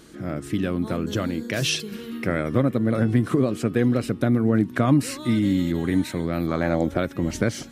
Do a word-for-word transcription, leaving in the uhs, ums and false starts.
filla d'un tal Johnny Cash, que dona també la benvinguda al setembre, September When It Comes, i obrim saludant l'Helena González. Com estàs?